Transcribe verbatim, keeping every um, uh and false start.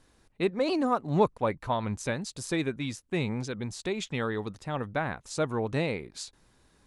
It may not look like common sense to say that these things have been stationary over the town of Bath several days.